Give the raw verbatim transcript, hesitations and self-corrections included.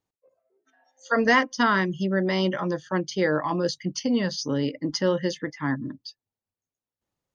From that time he remained on the frontier almost continuously until his retirement.